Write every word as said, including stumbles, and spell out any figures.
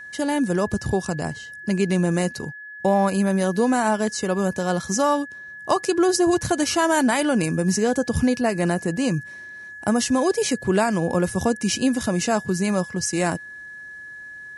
שלהם ולא פתחו חדש, נגיד אם הם מתו, או אם הם ירדו מהארץ שלא במטרה לחזור, או קיבלו זהות חדשה מהניילונים במסגרת התוכנית להגנת עדים. המשמעות היא שכולנו, או לפחות תשעים וחמישה אחוז מהאוכלוסייה,